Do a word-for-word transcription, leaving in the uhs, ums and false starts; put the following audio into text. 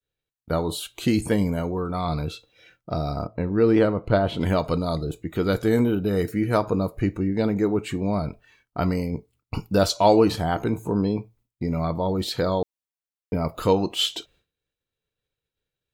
That was key thing, that word honest. Uh, and really have a passion to helping others, because at the end of the day, if you help enough people, you're going to get what you want. I mean, that's always happened for me. You know, I've always helped, you know, I've coached,